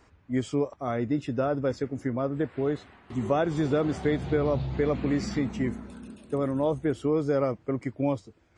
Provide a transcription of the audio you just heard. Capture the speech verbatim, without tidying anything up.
Isso, a identidade vai ser confirmada depois de vários exames feitos pela, pela polícia científica. Então eram nove pessoas, era, pelo que consta,